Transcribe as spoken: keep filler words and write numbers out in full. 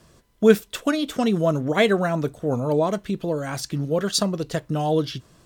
With twenty twenty-one right around the corner, a lot of people are asking what are some of the technology